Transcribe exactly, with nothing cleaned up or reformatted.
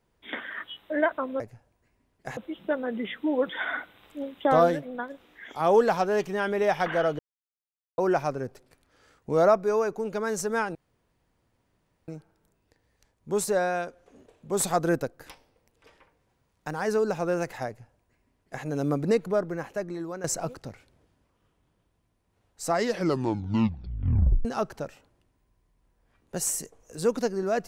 لا ما فيش ثمان شهور. طيب اقول لحضرتك نعمل ايه يا حاجه راجل؟ اقول لحضرتك ويا رب هو يكون كمان سمعني. بص يا بص حضرتك، انا عايز اقول لحضرتك حاجه. احنا لما بنكبر بنحتاج للونس اكتر. صحيح لما بنكبر اكتر، بس زوجتك دلوقتي